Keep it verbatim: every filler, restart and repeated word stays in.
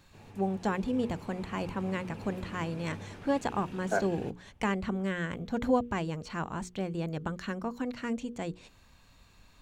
วงจรที่มีแต่คนไทยทำงานกับคนไทยเนี่ยเพื่อจะออกมาสู่การทำงานทั่วๆไปอย่างชาวออสเตรเลียเนี่ยบางครั้งก็ค่อนข้างที่จะ